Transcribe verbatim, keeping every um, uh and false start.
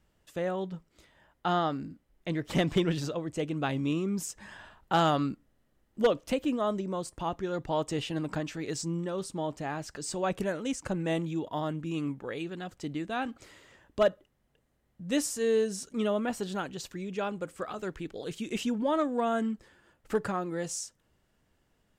failed, um, and your campaign was just overtaken by memes. Um, look, taking on the most popular politician in the country is no small task, so I can at least commend you on being brave enough to do that. But this is, you know, a message not just for you, John, but for other people. If you if you want to run for Congress,